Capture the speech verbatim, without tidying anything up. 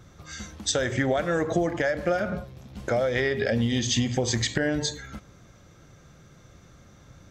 So if you want to record gameplay, go ahead and use GeForce Experience.